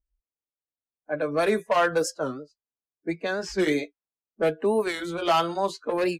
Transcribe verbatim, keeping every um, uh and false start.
at a very far distance, we can see the two waves will almost cover